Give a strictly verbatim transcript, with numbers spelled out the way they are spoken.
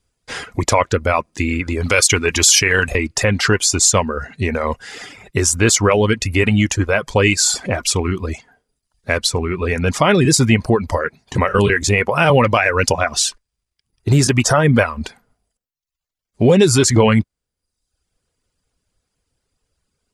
We talked about the the investor that just shared, hey, ten trips this summer, you know. Is this relevant to getting you to that place? Absolutely. Absolutely. And then finally, this is the important part. To my earlier example, I want to buy a rental house. It needs to be time bound. When is this going